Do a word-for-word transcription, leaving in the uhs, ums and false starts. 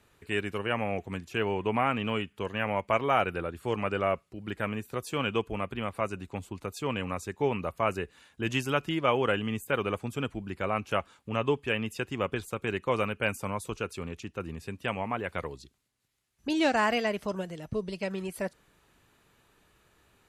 che ritroviamo, come dicevo, domani. Noi torniamo a parlare della riforma della pubblica amministrazione dopo una prima fase di consultazione e una seconda fase legislativa. Ora il Ministero della Funzione Pubblica lancia una doppia iniziativa per sapere cosa ne pensano associazioni e cittadini. Sentiamo Amalia Carosi. Migliorare la riforma della pubblica amministrazione.